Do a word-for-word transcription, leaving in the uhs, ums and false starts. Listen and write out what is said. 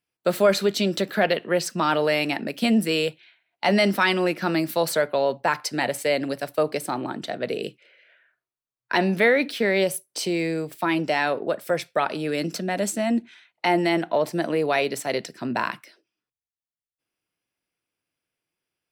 before switching to credit risk modeling at McKinsey, and then finally coming full circle back to medicine with a focus on longevity. I'm very curious to find out what first brought you into medicine and then ultimately why you decided to come back.